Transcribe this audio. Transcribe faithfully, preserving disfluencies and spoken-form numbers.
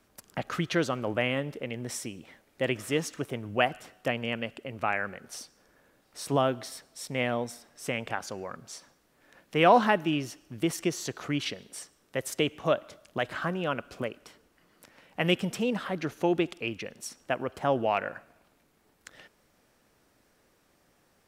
at creatures on the land and in the sea that exist within wet, dynamic environments. Slugs, snails, sandcastle worms. They all had these viscous secretions that stay put, like honey on a plate. And they contain hydrophobic agents that repel water.